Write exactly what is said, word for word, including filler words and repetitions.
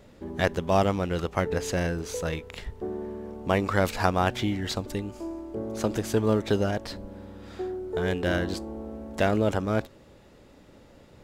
at the bottom under the part that says like Minecraft Hamachi or something, something similar to that, and uh, just download Hamachi.